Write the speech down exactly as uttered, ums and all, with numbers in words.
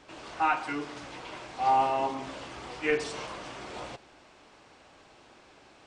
hot tube. Um, it's